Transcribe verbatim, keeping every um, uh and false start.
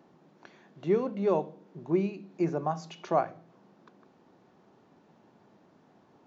Deodeok Gui is a must try.